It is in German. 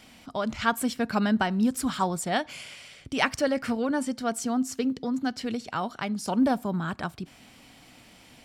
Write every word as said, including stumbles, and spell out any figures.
und herzlich willkommen bei mir zu Hause. Die aktuelle Corona-Situation zwingt uns natürlich auch ein Sonderformat auf die